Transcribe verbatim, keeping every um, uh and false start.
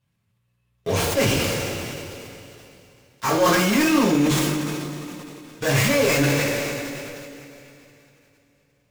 or faith. I want to use the hand